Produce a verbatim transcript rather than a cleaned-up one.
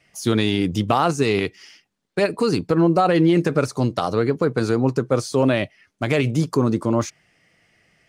di base, per, così, per non dare niente per scontato, perché poi penso che molte persone magari dicono di conoscere